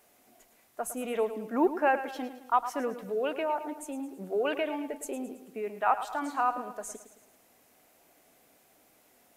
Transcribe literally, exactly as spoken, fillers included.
dass ihre roten Blutkörperchen absolut wohlgeordnet sind, wohlgerundet sind, gebührend Abstand haben und dass sie